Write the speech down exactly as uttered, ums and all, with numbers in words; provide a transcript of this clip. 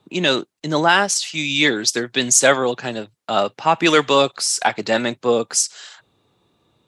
you know, in the last few years, there have been several kind of uh, popular books, academic books,